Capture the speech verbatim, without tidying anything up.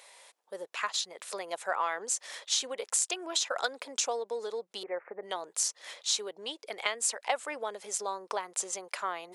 With a passionate fling of her arms, she would extinguish her uncontrollable little beater for the nonce. She would meet and answer every one of his long glances in kind,